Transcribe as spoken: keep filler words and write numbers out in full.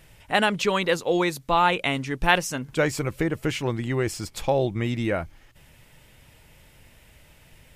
And I'm joined, as always, by Andrew Patterson. Jason, a Fed official in the U S has told media